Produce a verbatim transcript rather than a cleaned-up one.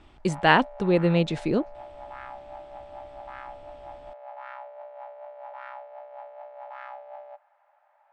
Is that the way they made you feel?